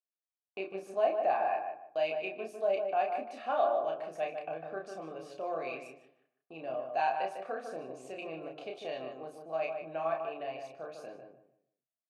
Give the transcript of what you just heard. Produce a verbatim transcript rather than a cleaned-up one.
It was like that. Like, it was like, I could tell, because I, I heard some of the stories, you know, that this person sitting in the kitchen was like not a nice person.